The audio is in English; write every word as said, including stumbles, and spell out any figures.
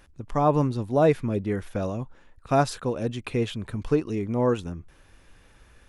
The problems of life, my dear fellow, classical education completely ignores them.